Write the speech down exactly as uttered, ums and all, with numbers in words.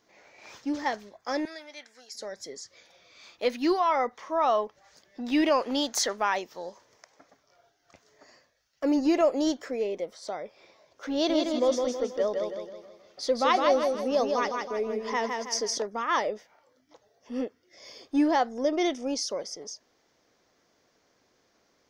You have unlimited resources. If you are a pro, you don't need survival. I mean, you don't need creative, sorry. Creative, creative is mostly, mostly for building. building. Survival, survival is real life, life where you have, have to survive. You have limited resources.